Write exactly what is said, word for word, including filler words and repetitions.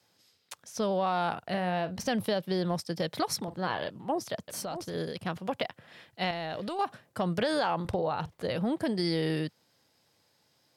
Så eh, bestämde vi att vi måste typ slåss mot det här monstret så att vi kan få bort det. Eh, och då kom Brian på att eh, hon kunde ju